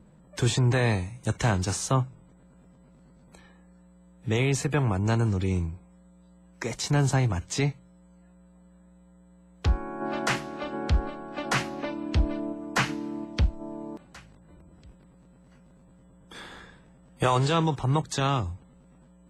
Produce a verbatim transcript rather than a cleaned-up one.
도시인데 여태 앉았어? 매일 새벽 만나는 우린 꽤 친한 사이 맞지? 야, 언제 한번 밥 먹자.